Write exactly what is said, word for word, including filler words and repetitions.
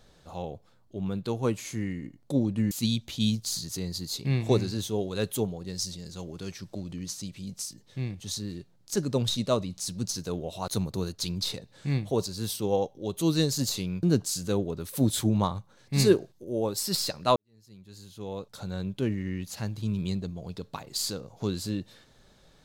然后我们都会去顾虑 C P 值这件事情，嗯，或者是说我在做某件事情的时候，我都会去顾虑 C P 值，嗯，就是这个东西到底值不值得我花这么多的金钱，嗯，或者是说我做这件事情真的值得我的付出吗？嗯，就是我是想到一件事情，就是说可能对于餐厅里面的某一个摆设，或者是